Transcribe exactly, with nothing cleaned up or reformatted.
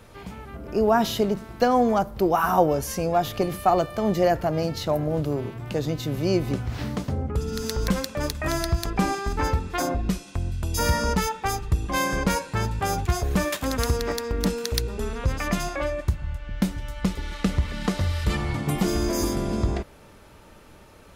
Eu acho ele tão atual, assim, eu acho que ele fala tão diretamente ao mundo que a gente vive.